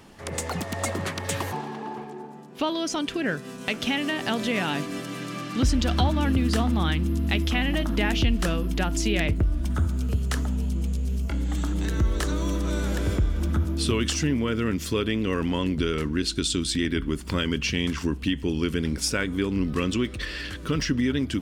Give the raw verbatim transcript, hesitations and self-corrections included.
Follow us on Twitter at Canada L J I. Listen to all our news online at canada dash info dot c a. So extreme weather and flooding are among the risks associated with climate change for people living in Sackville, New Brunswick. Contributing to